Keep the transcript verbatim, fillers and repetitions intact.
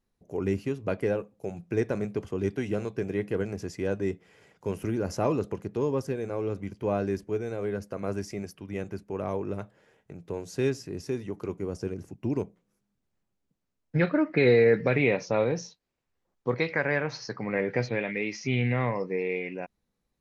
colegios va a quedar completamente obsoleto y ya no tendría que haber necesidad de construir las aulas, porque todo va a ser en aulas virtuales, pueden haber hasta más de cien estudiantes por aula, entonces ese yo creo que va a ser el futuro. Yo creo que varía, ¿sabes? Porque hay carreras, este, como en el caso de la medicina o de la